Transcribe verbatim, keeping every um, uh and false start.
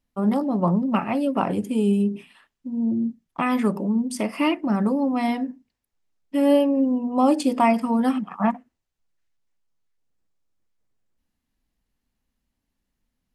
Rồi nếu mà vẫn mãi như vậy thì ừm, ai rồi cũng sẽ khác mà đúng không em? Thế mới chia tay thôi đó hả?